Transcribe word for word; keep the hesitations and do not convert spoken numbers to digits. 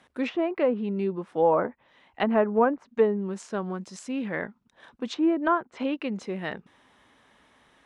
Grushenka he knew before, and had once been with someone to see her, but she had not taken to him.